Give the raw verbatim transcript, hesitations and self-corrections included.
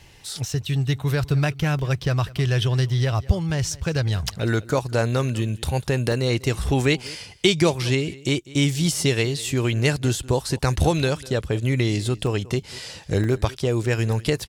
C'est une découverte macabre qui a marqué la journée d'hier à Pont-de-Metz, près d'Amiens. Le corps d'un homme d'une trentaine d'années a été retrouvé égorgé et éviscéré sur une aire de sport. C'est un promeneur qui a prévenu les autorités. Le parquet a ouvert une enquête